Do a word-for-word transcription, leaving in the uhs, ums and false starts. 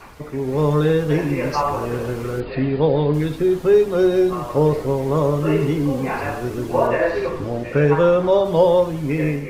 Courant les risques, le tyran suprême croissant la nuit. Mon père m'a marié